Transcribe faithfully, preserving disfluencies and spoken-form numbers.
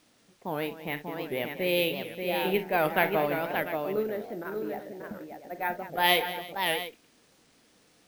Point can't do damn thing. These girls are going. Start going. Luna should not be at the Like as a like like.